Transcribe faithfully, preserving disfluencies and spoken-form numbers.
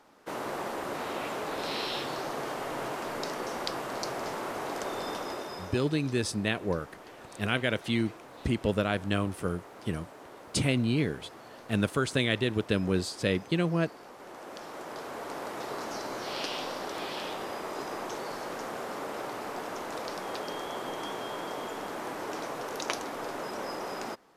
Building this network, and I've got a few people that I've known for, you know, ten years. And the first thing I did with them was say, you know what?